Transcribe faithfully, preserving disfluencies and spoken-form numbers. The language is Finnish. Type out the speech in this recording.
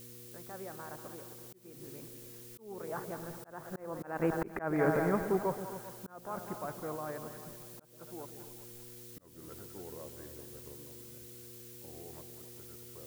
Kävijämäärät oli hyvin, hyvin suuria ja myös täällä Leivonmäellä riitti kävijöitä. Niin johtuuko nämä parkkipaikkojen laajennukset tästä suosta? No kyllä se suoraan siitä, että on, on huomattu, että se rupeaa